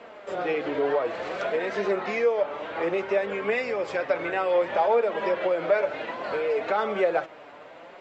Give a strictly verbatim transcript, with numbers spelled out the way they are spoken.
Del Uruguay. En ese sentido, en este año y medio se ha terminado esta obra, que ustedes pueden ver, eh, cambia la